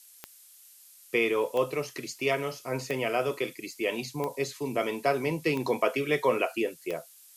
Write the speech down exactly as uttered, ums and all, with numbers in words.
Pero otros cristianos han señalado que el cristianismo es fundamentalmente incompatible con la ciencia.